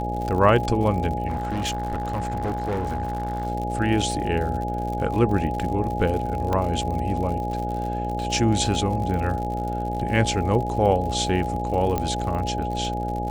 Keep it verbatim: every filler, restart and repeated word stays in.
The ride to London increased by comfortable clothing, free as the air, at liberty to go to bed and rise when he liked, to choose his own dinner, to answer no call save the call of his conscience,